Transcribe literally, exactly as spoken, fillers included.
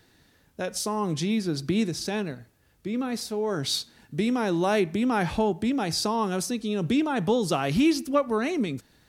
That song, Jesus, be the center. Be my source. Be my light. Be my hope. Be my song. I was thinking, you know, be my bullseye. He's what we're aiming for.